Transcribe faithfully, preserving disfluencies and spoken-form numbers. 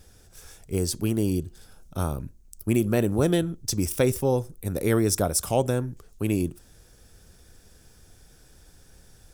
is we need um, we need men and women to be faithful in the areas God has called them. We need